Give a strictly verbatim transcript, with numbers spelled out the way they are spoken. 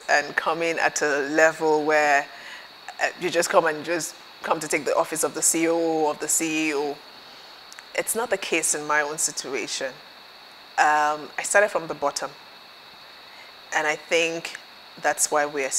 and come in at a level where uh, you just come and just come to take the office of the C O O, of the C E O. It's not the case in my own situation. Um, I started from the bottom, and I think that's why we're